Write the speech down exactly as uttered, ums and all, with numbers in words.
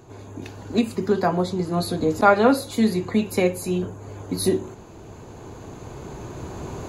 if the clothes I'm washing is not so dirty. So I'll just choose the quick thirty. It will